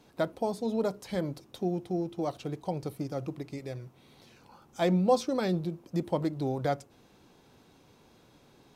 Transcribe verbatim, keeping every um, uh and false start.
that persons would attempt to, to, to actually counterfeit or duplicate them. I must remind the public, though, that